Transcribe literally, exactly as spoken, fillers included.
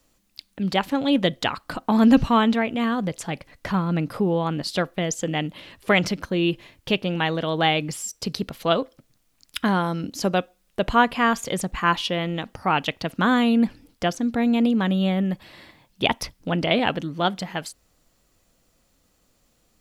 I'm definitely the duck on the pond right now that's like calm and cool on the surface and then frantically kicking my little legs to keep afloat. Um, so the, the podcast is a passion project of mine. Doesn't bring any money in yet. One day I would love to have